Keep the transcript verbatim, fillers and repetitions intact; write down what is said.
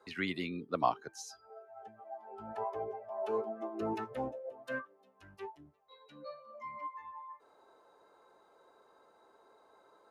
is reading the markets.